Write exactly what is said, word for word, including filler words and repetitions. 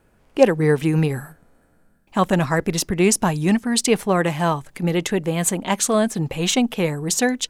Get a rear view mirror. Health in a Heartbeat is produced by University of Florida Health, committed to advancing excellence in patient care, research,